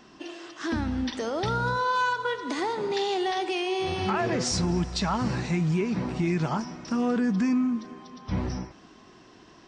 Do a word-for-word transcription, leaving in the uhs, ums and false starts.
हम तो अब ढलने लगे। अरे सोचा है ये कि रात और दिन